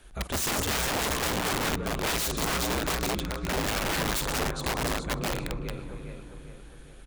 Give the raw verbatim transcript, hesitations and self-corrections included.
After some time, the places were